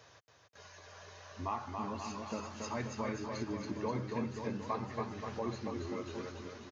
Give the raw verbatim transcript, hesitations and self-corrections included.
Magnus, das zeitweise zu den bedeutendsten Bankern in Preußen gehörte.